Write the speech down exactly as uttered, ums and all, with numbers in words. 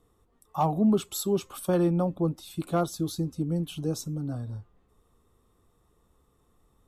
Algumas pessoas preferem não quantificar seus sentimentos dessa maneira.